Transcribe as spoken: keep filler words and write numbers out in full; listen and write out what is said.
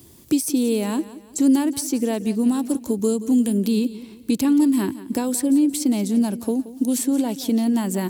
P सि एआ जुनार फिसिग्रा बिगुमाफोरखौबो बुंदों दि बिथांमोनहा गावसोरनि फिसिनाय जुनारखौ गुसु लाखिनो नाजा।